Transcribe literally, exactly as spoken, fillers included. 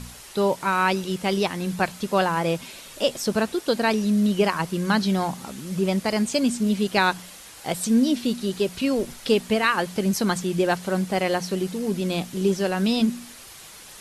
agli italiani in particolare e soprattutto tra gli immigrati. Immagino diventare anziani significa eh, significhi che più che per altri, insomma, si deve affrontare la solitudine, l'isolamento